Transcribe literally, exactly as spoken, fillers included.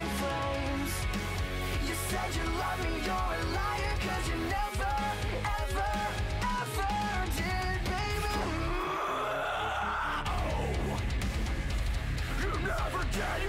flames. You said you love me, you're a liar, cause you never, ever, ever did, baby. Oh, you never did.